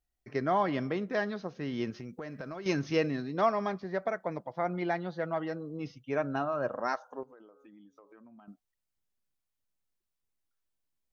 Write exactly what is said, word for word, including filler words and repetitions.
Que no, y en veinte años así, y en cincuenta, ¿no? Y en cien, y no, no manches, ya para cuando pasaban mil años ya no había ni siquiera nada de rastros de la civilización humana.